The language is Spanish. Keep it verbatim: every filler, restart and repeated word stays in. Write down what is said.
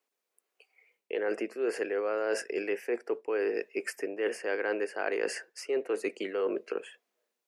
En altitudes elevadas, el efecto puede extenderse a grandes áreas, cientos de kilómetros.